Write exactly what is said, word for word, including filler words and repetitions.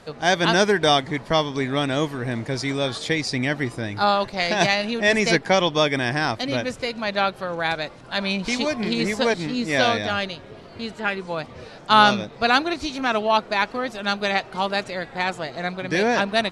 I have another I'm, dog who'd probably run over him because he loves chasing everything. Oh, okay. Yeah, and he would and mistake, he's a cuddle bug and a half. And he'd mistake my dog for a rabbit. I mean, he she, wouldn't. He's he so, wouldn't. He's yeah, so yeah. tiny. He's a tiny boy. Um, Love it. But I'm going to teach him how to walk backwards, and I'm going to call that to Eric Pasley, and I'm going to make. It. I'm going to.